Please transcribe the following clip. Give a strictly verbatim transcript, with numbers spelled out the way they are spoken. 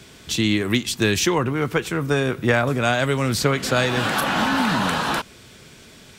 she reached the shore. Do we have a picture of the... Yeah, look at that. Everyone was so excited.